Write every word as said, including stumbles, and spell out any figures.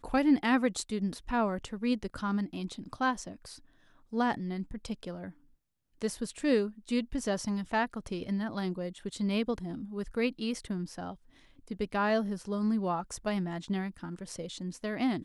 quite an average student's power to read the common ancient classics, Latin in particular. This was true, Jude possessing a faculty in that language which enabled him, with great ease to himself, to beguile his lonely walks by imaginary conversations therein.